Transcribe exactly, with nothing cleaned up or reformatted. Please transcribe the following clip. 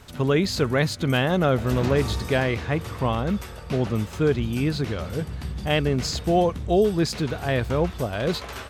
Police arrest a man over an alleged gay hate crime more than thirty years ago. And in sport, all listed A F L players